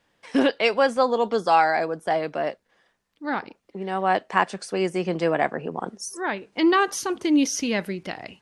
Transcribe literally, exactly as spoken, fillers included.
It was a little bizarre, I would say, but right. You know what? Patrick Swayze can do whatever he wants. Right. And not something you see every day.